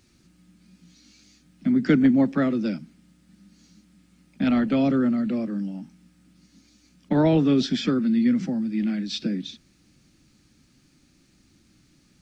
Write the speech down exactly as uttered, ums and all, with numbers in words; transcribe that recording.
And we couldn't be more proud of them. And our daughter and our daughter-in-law. Or all of those who serve in the uniform of the United States.